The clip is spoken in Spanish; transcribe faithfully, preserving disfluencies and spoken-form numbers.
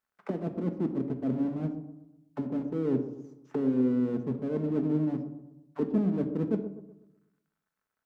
Pero sí, porque también más, entonces se, se juegan ellos mismos. De hecho, en los precios